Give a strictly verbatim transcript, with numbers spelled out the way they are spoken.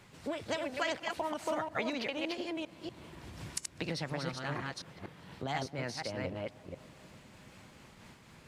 Wait, then we play on the floor. Are you kidding me? Because everyone's not. Last man standing.